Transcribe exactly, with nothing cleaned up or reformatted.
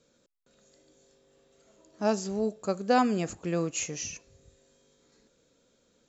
а звук когда мне включишь